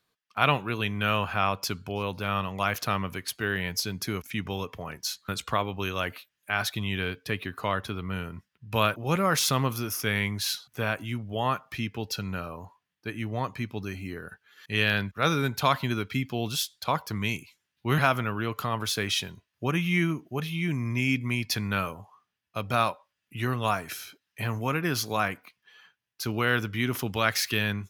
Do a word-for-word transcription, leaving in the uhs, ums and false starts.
I don't really know how to boil down a lifetime of experience into a few bullet points. It's probably like asking you to take your car to the moon. But what are some of the things that you want people to know, that you want people to hear? And rather than talking to the people, just talk to me. We're having a real conversation. What do you, what do you need me to know about your life and what it is like to wear the beautiful black skin